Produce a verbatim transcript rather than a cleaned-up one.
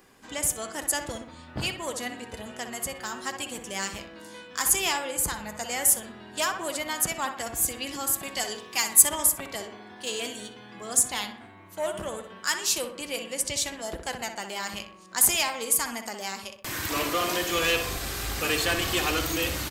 आपल्या स्वखर्चातून हे भोजन वितरण करण्याचे काम हाती घेतले आहे असे यावेळी सांगण्यात आले असून या भोजनाचे वाटप सिव्हिल हॉस्पिटल, कॅन्सर हॉस्पिटल, के L E, bus stand, fort road आणि शेवटी रेलवे स्टेशनवर करण्यात आले आहे असे यावेळी सांगण्यात आले आहे। लॉकडाउन में जो है परेशानी की हालत में